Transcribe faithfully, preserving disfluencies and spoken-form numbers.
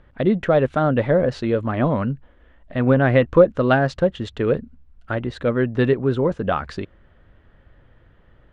I did try to found a heresy of my own, and when I had put the last touches to it, I discovered that it was orthodoxy.